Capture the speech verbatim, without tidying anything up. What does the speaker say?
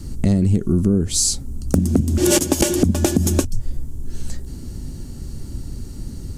and hit reverse.